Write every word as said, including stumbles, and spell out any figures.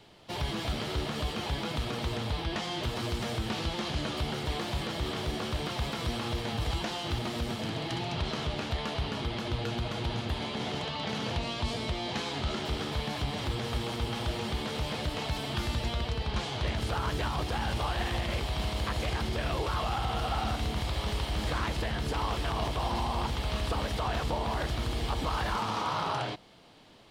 But